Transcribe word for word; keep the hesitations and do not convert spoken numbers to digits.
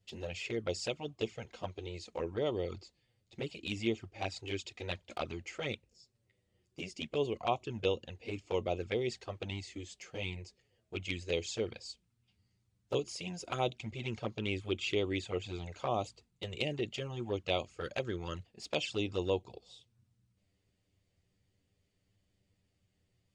that is shared by several different companies or railroads to make it easier for passengers to connect to other trains. These depots were often built and paid for by the various companies whose trains would use their service. Though it seems odd competing companies would share resources and cost, in the end it generally worked out for everyone, especially the locals.